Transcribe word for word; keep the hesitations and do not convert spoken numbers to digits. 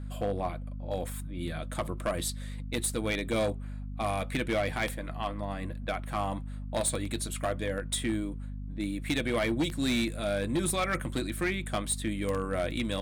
a whole lot off the uh, cover price. It's the way to go. Uh, P W I dash online dot com. Also, you can subscribe there to the P W I Weekly uh, newsletter, completely free. Comes to your uh, email